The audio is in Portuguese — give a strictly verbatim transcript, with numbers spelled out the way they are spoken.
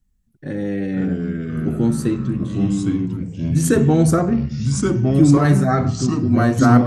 O conceito é, o conceito de, de ser bom, sabe? de ser bom, Que o mais sabe? De apto, ser o bom, mais que o apto